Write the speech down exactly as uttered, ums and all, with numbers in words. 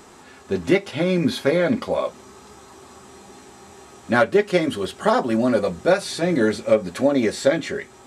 The Dick Haymes Fan Club. Now, Dick Haymes was probably one of the best singers of the twentieth century.